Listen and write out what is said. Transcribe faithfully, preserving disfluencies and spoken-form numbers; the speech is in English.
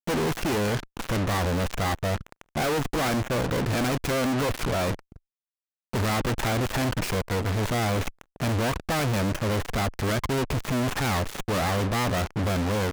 It was here, said Baba Mustapha. I was blindfolded, and I turned this way. The robber tied his handkerchief over his eyes, and walked by him till they stopped directly at the king's house, where Ali Baba then lived.